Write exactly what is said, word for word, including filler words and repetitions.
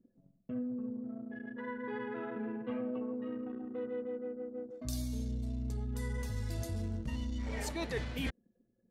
It's good to be